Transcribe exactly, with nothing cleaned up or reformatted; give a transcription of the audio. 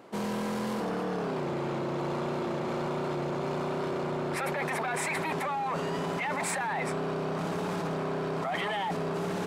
Suspect is about six feet tall, average size. Roger that.